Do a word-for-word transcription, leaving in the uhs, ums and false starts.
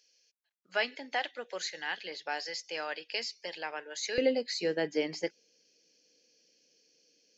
Va intentar proporcionar les bases teòriques per l'avaluació i l'elecció d'agents de control.